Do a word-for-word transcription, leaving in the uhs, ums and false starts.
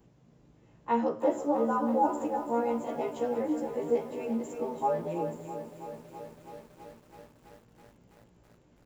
I hope this will allow more Singaporeans and their children to visit during the school holidays.